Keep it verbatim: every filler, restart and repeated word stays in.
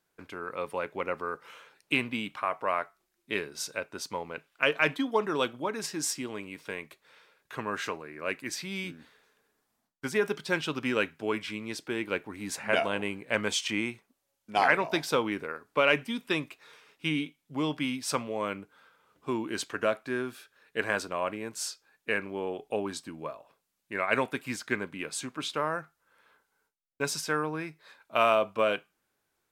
center of like whatever indie pop rock is at this moment. I, I do wonder, like, what is his ceiling, you think, commercially? Like, is he... Mm. Does he have the potential to be like Boy Genius big, like where he's headlining no. M S G? Not I don't all. think so either. But I do think he will be someone who is productive and has an audience and will always do well. You know, I don't think he's going to be a superstar necessarily, uh, but